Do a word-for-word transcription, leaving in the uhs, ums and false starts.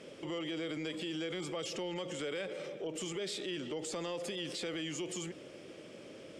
bölgelerindeki illerimiz başta olmak üzere otuz beş il, doksan altı ilçe ve yüz otuz